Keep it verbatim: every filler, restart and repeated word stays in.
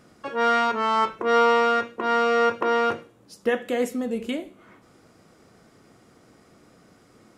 step क्या है इसमें देखिए,